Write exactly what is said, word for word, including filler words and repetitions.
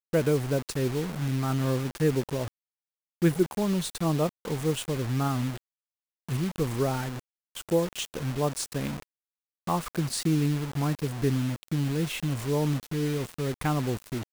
spread over that table in the manner of a tablecloth, with the corners turned up over a sort of mound, a heap of rags, scorched and blood-stained, half concealing what might have been an accumulation of raw material for a cannibal feast.